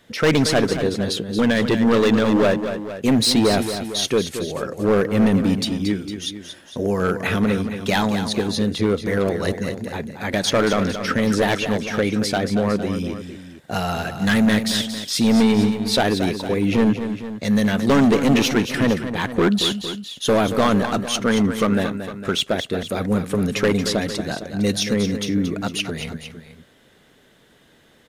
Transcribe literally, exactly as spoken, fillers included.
trading side of the business when I didn't really know what M C F stood for, or M M B T Us, or how many gallons goes into a barrel. Like I, I got started on the transactional trading side more, the uh, NYMEX C M E side of the equation, and then I've learned the industry kind of backwards. So I've gone upstream from that perspective. I went from the trading side to that midstream to upstream.